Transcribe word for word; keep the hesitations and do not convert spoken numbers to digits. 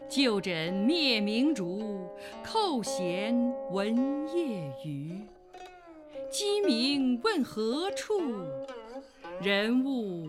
旧枕灭明烛，扣弦闻夜雨。鸡鸣问何处？人物